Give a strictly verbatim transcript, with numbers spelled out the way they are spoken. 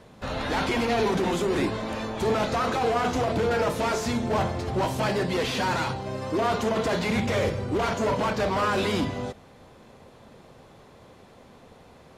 Lakini wewe ni mtu mzuri. Tunataka watu wapewe nafasi wafanye biashara, watu watajirike, watu wapate mali.